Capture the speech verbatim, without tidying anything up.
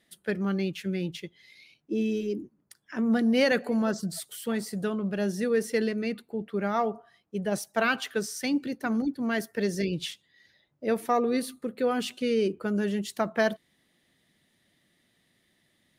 permanentemente. E a maneira como as discussões se dão no Brasil, esse elemento cultural e das práticas sempre está muito mais presente. Eu falo isso porque eu acho que quando a gente está perto